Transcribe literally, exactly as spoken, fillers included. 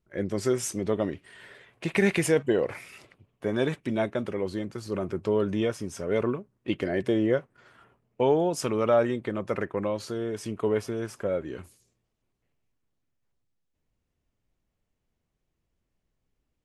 Entonces me toca a mí. ¿Qué crees que sea peor? ¿Tener espinaca entre los dientes durante todo el día sin saberlo y que nadie te diga? ¿O saludar a alguien que no te reconoce cinco veces cada día?